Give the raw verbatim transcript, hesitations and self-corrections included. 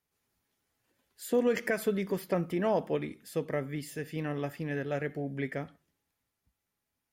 Solo il caso di Costantinopoli sopravvisse fino alla fine della Repubblica.